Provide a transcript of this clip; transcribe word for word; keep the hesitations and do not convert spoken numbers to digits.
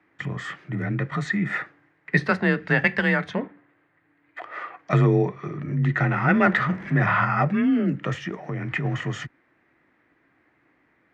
Die werden depressiv. Ist das eine direkte Reaktion? Also, die keine Heimat mehr haben, dass die orientierungslos